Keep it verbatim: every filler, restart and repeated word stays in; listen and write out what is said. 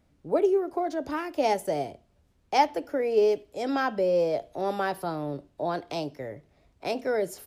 Where do you record your podcast at? At the crib, in my bed, on my phone, on Anchor. Anchor is